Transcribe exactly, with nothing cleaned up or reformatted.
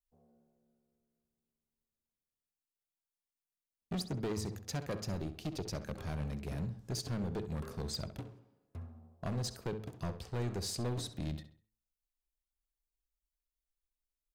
Here's the basic Takatari Kitataka pattern again, this time a bit more close-up. On this clip, I'll play the slow speed